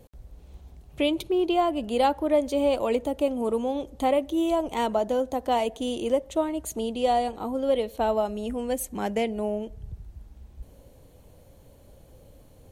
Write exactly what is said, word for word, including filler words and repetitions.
ޕްރިންޓް މީޑިއާގެ ގިރާކުރަންޖެހޭ އޮޅިތަކެއް ހުރުމުން ތަރައްޤީއަށް އައި ބަދަލުތަކާއެކީ އިލެކްޓްރޯނިކްސް މީޑިއާއަށް އަހުލުވެރިވެފައިވާ މީހުންވެސް މަދެއް ނޫން